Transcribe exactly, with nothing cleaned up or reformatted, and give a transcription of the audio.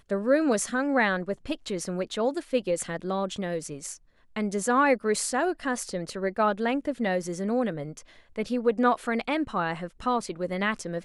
The room was hung round with pictures in which all the figures had large noses, and Desire grew so accustomed to regard length of nose as an ornament that he would not for an empire have parted with an atom of